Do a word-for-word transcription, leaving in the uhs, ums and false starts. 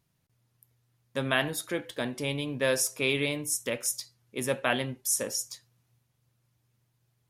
The manuscript containing the Skeireins text is a palimpsest.